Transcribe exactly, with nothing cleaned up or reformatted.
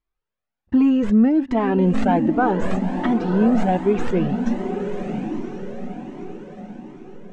Please move down inside the bus and use every seat.